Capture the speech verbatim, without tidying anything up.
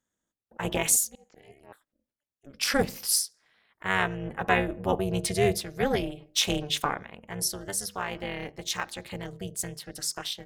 I guess, truths um, about what we need to do to really change farming. And so this is why the, the chapter kind of leads into a discussion